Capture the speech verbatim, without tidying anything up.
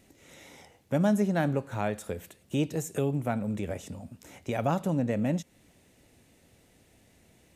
Wenn man sich in einem Lokal trifft, geht es irgendwann um die Rechnung. Die Erwartungen der Menschen